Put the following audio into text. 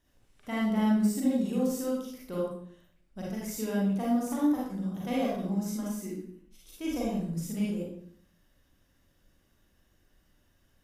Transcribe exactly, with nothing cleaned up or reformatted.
だんだん娘に様子を聞くと、私は三田の三角のあたやと申します引き手茶屋の娘で、